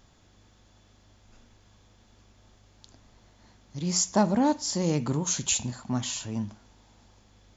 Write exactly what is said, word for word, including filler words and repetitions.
реставрация игрушечных машин